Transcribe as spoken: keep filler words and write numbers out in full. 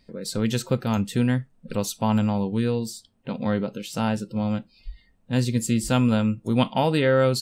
Anyway, so we just click on tuner. It'll spawn in all the wheels. Don't worry about their size at the moment. And as you can see, some of them, we want all the arrows